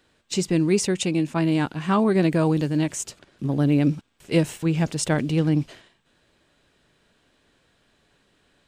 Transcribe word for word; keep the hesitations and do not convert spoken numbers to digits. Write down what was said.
She's been researching and finding out how we're going to go into the next millennium if we have to start dealing